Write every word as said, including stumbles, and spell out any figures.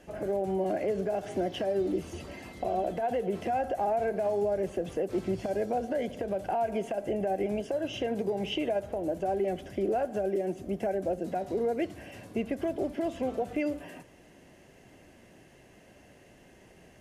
რომ ეს გახსნა ჩაივლის დადებითად არ გაუარესებს ეტიკ ვითარებას და იქნება კარგი საწინდარი იმისა, რომ შემდგომში, რა თქმა უნდა, ძალიან ფრთხილად, ძალიან ვითარებაზე დაკვირვებით, ვიფიქროთ უფრო სრულყოფილ